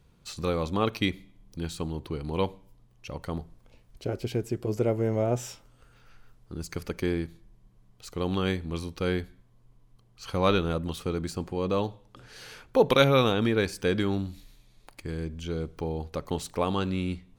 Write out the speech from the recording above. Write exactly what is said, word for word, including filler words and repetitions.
Zdravím vás Marky, dnes so mnou tu je Moro. Čau kamo. Čaute všetci, pozdravujem vás. Dneska v takej skromnej, mrzutej, schladenej atmosfére by som povedal. Po prehre na Emirates Stadium, keďže po takom sklamaní